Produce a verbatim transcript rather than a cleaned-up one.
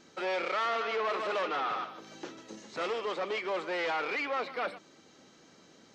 De Radio Barcelona. Saludos amigos de Arribas Castro.